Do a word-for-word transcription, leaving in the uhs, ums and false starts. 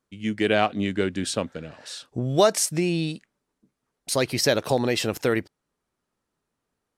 you get out and you go do something else. What's the, it's like you said, a culmination of thirty